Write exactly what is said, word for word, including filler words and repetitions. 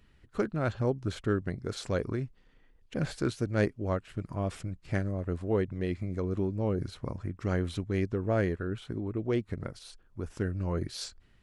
could not help disturbing this slightly, just as the night watchman often cannot avoid making a little noise while he drives away the rioters who would awaken us with their noise.